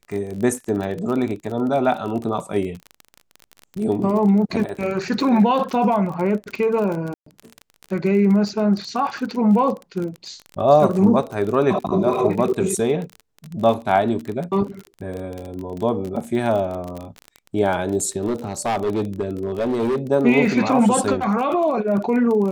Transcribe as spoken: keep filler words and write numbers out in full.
بيستم هيدروليك الكلام ده لا ممكن اقف ايام يوم اه ممكن ثلاثة. آه، في ترومبات طبعا وحاجات كده. انت جاي مثلا صح في ترومبات اه بتستخدموها. ترومبات هيدروليك كلها ترومبات ترسية ضغط عالي وكده. آه، آه، الموضوع بيبقى فيها يعني صيانتها صعبة جدا وغالية جدا في وممكن في ما اعرفش ترومبات اصينها. كهرباء ولا كله